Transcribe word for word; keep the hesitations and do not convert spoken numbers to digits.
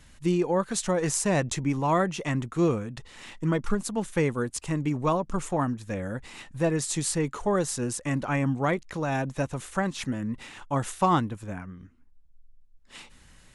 The orchestra is said to be large and good, and my principal favorites can be well performed there, that is to say choruses, and I am right glad that the Frenchmen are fond of them.